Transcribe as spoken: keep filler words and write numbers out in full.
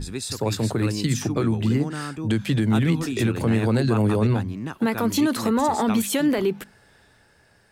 Restauration collective, il ne faut pas l'oublier, depuis deux mille huit et le premier Grenelle de l'environnement. Ma cantine autrement ambitionne d'aller